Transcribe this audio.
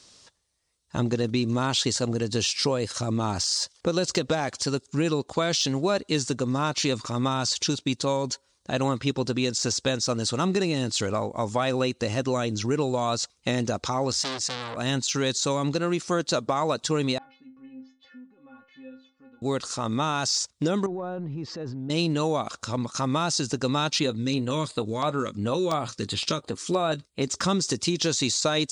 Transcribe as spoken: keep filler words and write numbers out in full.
I'm going to be mashchis, I'm going to destroy Hamas. But let's get back to the riddle question. What is the gematria of Hamas? Truth be told, I don't want people to be in suspense on this one. I'm going to answer it. I'll, I'll violate the headlines, riddle laws, and uh, policies, and I'll answer it. So I'm going to refer to Baal HaTurim. He actually brings two gematrias for the word Hamas. Number one, he says Mei Noach. Hamas is the gematria of Mei Noach, the water of Noach, the destructive flood. It comes to teach us, he cites